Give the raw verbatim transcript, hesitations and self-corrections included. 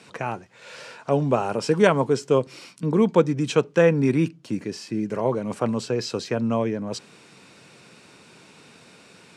locale, a un bar. Seguiamo questo un gruppo di diciottenni ricchi che si drogano, fanno sesso, si annoiano.